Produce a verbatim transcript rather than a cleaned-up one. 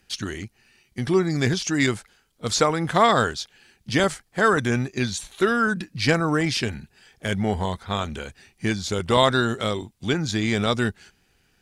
history, including the history of, of selling cars. Jeff Harridan is third generation at Mohawk Honda. His uh, daughter, uh, Lindsay, and other